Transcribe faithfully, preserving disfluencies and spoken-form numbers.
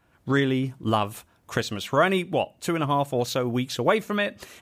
really love Christmas. We're only, what, two and a half or so weeks away from it.